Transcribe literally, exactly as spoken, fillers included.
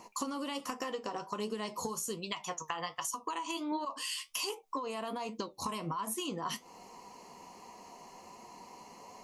このぐらいかかるからこれぐらい工数見なきゃとか、なんかそこら辺を結構やらないとこれまずいな